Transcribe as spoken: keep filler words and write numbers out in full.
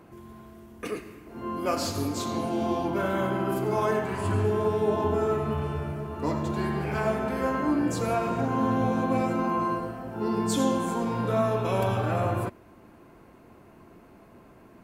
Lasst uns loben, freudig loben, Gott den Herrn, der uns erhoben und so wunderbar erwählt.